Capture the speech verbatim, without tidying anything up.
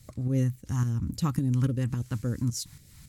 with um, talking a little bit about the Burtons